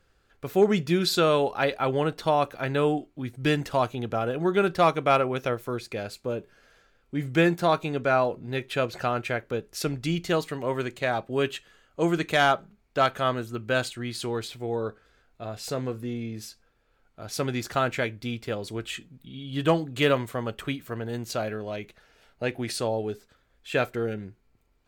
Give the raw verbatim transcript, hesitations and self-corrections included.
Before we do so, I, I want to talk, I know we've been talking about it, and we're going to talk about it with our first guest, but we've been talking about Nick Chubb's contract, but some details from Over the Cap, which over the cap dot com is the best resource for uh, some of these uh, some of these contract details, which you don't get them from a tweet from an insider like like we saw with Schefter and